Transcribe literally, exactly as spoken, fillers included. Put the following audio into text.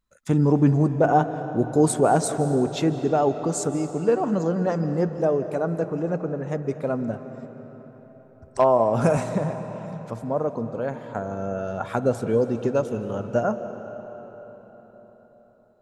فيلم روبن هود بقى وقوس واسهم وتشد بقى، والقصه دي كلنا واحنا صغيرين نعمل نبله والكلام ده، كلنا كنا بنحب الكلام ده. اه. ففي مره كنت رايح آه، حدث رياضي كده في الغردقه.